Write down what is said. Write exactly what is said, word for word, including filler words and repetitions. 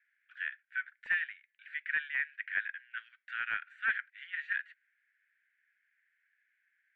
فبالتالي الفكرة اللي عندك على أنه الثراء صعب هي جات